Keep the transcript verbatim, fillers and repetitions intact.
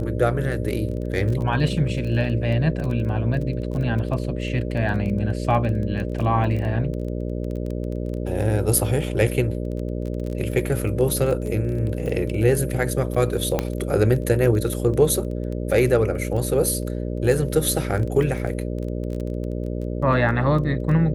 بتبيع منها قد ايه، فاهمني؟ معلش مش ال- البيانات او المعلومات دي بتكون يعني خاصة بالشركة، يعني من الصعب إن الاطلاع عليها يعني. آه ده صحيح، لكن الفكرة في البورصة إن آه، لازم في حاجة اسمها قاعدة إفصاح. أدام أنت ناوي تدخل بورصة في أي دولة مش في مصر بس، لازم تفصح عن كل حاجة. اه يعني هو بيكونوا